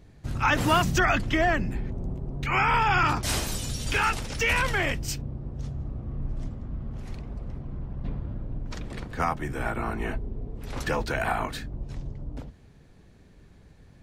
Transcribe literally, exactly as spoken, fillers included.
I've lost her again! Ah! God damn it! Copy that, Anya. Delta out.